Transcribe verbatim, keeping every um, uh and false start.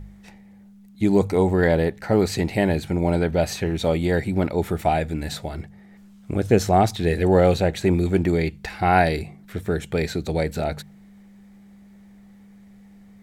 you look over at it, Carlos Santana has been one of their best hitters all year. He went oh for five in this one. And with this loss today, the Royals actually move into a tie for first place with the White Sox.